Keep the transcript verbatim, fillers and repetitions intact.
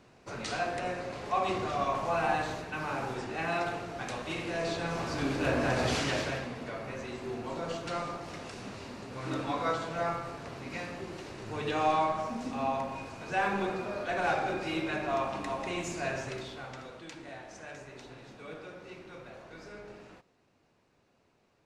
Amit a Balázs nem árulsz el, meg a Péter sem, az ő üzlettárs is mindjárt felnyújtja a kezét jó magasra, mondom magasra, igen, hogy a, a, az elmúlt legalább öt évet a, a pénzszerzéssel, meg a tőke szerzéssel is töltötték többek között.